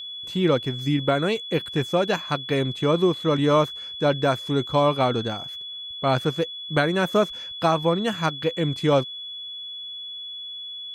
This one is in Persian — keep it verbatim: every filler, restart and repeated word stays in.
تی را که زیربنای اقتصاد حق امتیاز استرالیا است در دستور کار قرار داده است. بر اساس بر این اساس قوانین حق امتیاز